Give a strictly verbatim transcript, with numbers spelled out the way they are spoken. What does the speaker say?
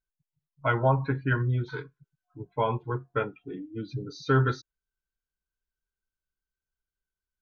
I Want to Hear Music from Farnsworth Bentley using the service